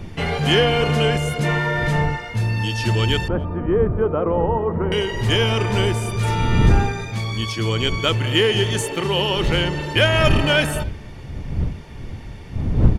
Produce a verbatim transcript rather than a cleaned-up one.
Верность, ничего нет на свете дороже. Верность, ничего нет добрее и строже. Верность.